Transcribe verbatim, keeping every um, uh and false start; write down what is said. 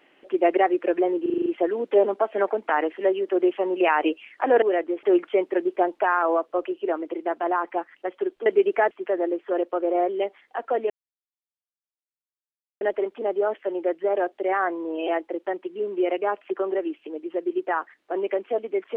da gravi problemi di salute non possono contare sull'aiuto dei familiari. Allora ora gesto il centro di Cancao, a pochi chilometri da Balaka. La struttura dedicata dalle suore poverelle accoglie una trentina di orfani da zero a tre anni e altrettanti bimbi e ragazzi con gravissime disabilità. Quando i cancelli del